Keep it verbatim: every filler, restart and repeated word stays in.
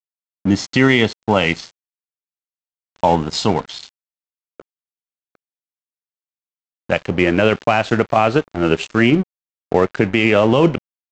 mysterious place called the source. That could be another placer deposit, another stream, or it could be a lode